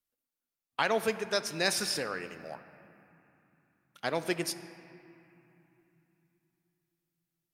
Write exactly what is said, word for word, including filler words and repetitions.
I don't think that that's necessary anymore. I don't think it's